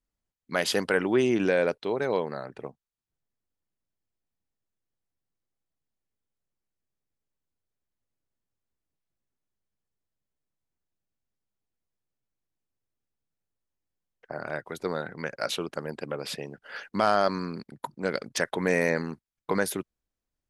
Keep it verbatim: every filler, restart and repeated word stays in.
Ma è sempre lui il- l'attore o è un altro? Ah, eh, questo me- me- assolutamente me la segno. Ma mh, co- cioè, come, come è strutturato?